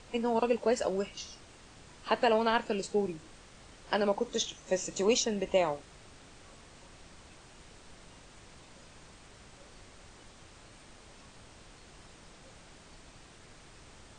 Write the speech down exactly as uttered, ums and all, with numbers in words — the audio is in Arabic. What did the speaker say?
ان هو راجل كويس او وحش، حتى لو انا عارفه الستوري انا ما كنتش في السيتويشن بتاعه.